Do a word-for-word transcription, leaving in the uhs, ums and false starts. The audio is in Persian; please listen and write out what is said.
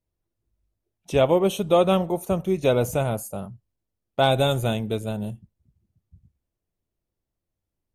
جوابشو دادم گفتم توی جلسه هستم. بعدن زنگ بزنه.